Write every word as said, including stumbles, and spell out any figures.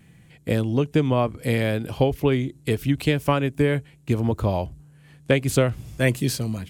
and look them up. And hopefully, if you can't find it there, give them a call. Thank you, sir. Thank you so much.